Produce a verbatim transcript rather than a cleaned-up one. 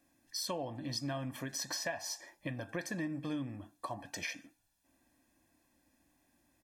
Sawn is known for its success in the Britain in Bloom competition.